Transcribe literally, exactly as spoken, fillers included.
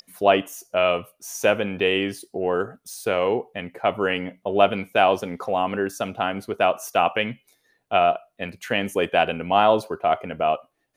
flights of seven days or so and covering eleven thousand kilometers sometimes without stopping. Uh, and to translate that into miles, we're talking about